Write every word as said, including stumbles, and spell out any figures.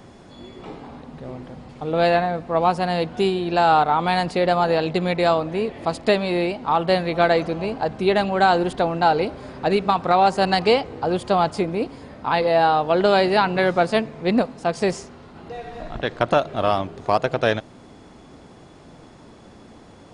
అల్లు అనే ప్రభాస్ అనే వ్యక్తి ఇలా రామాయణం చేయడం అది అల్టిమేట్గా ఉంది. ఫస్ట్ టైం ఇది ఆల్ టైం రికార్డ్ అవుతుంది. అది తీయడం కూడా అదృష్టం ఉండాలి. అది మా ప్రభాస్ అన్నకే అదృష్టం వచ్చింది. World wise hundred percent win success. అంటే కథ పాత కథ అయినా